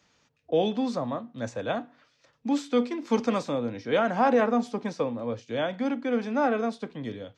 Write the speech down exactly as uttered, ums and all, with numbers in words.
olduğu zaman mesela bu stalking fırtınasına dönüşüyor. Yani her yerden stalking salınmaya başlıyor. Yani görüp görebileceğin her yerden stalking geliyor.